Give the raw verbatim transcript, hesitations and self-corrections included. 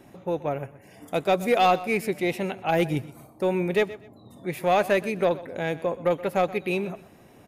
हो पा रहा है। और कभी आग की सिचुएशन आएगी तो मुझे विश्वास है कि डॉक्टर डॉक्टर साहब की टीम